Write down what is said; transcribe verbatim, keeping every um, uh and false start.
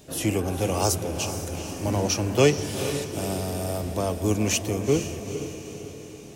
Сүйлөгөндөр аз болушу мүмкүн. Мына ошондой баягы көрүнүштөгү